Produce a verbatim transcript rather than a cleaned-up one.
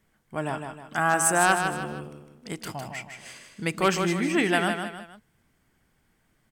Voilà, un hasard euh, étrange. Mais quand je l'ai lu, j'ai eu la main.